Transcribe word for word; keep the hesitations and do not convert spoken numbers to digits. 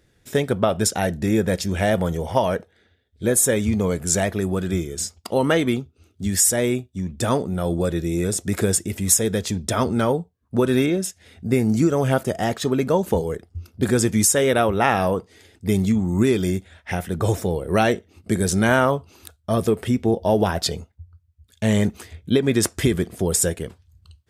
Think about this idea that you have on your heart. Let's say you know exactly what it is. Or maybe you say you don't know what it is, because if you say that you don't know what it is, then you don't have to actually go for it. Because if you say it out loud, then you really have to go for it, right? Because now other people are watching. And let me just pivot for a second.